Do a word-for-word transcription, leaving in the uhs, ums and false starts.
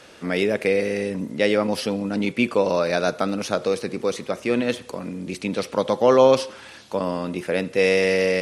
A medida que ya llevamos un año y pico adaptándonos a todo este tipo de situaciones, con distintos protocolos, con diferentes